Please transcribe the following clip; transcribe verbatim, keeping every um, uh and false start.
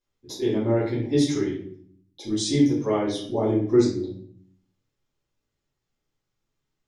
in American history to receive the prize while imprisoned.